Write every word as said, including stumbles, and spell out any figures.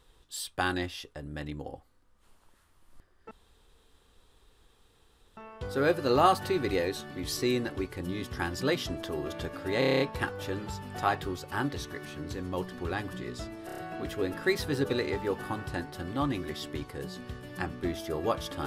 Spanish, and many more. So over the last two videos, we've seen that we can use translation tools to create captions, titles and descriptions in multiple languages, which will increase visibility of your content to non-English speakers and boost your watch time.